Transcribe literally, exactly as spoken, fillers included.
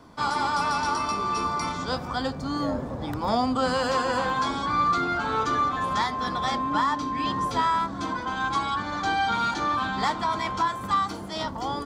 Je ferai le tour du monde. Ça ne donnerait pas plus que ça. La terre n'est pas ça, c'est rond.